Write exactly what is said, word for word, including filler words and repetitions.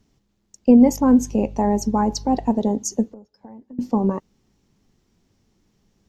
In this landscape there is widespread evidence of both current and former.